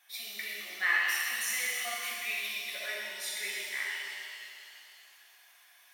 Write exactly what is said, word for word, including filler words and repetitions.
Using Google Maps, consider contributing to OpenStreetMap.